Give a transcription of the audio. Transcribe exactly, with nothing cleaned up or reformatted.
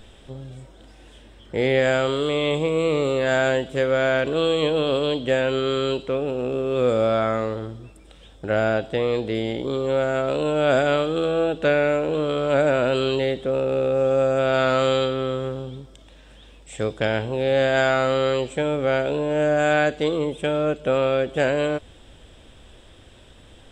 Yamihi achavanu yujantu Rati diwatanditu Sukahang subhati soto